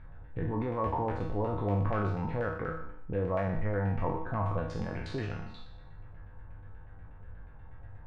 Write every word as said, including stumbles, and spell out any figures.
It will give our quotes a political and partisan character, thereby impairing public confidence in their decisions.